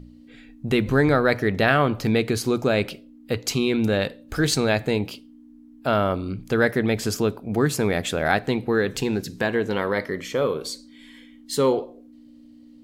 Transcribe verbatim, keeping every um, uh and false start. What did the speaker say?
they bring our record down to make us look like a team that, personally, I think um, the record makes us look worse than we actually are. I think we're a team that's better than our record shows. So